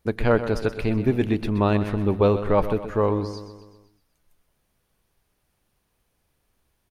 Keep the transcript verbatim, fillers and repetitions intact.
the characters that came vividly to mind from the well-crafted prose.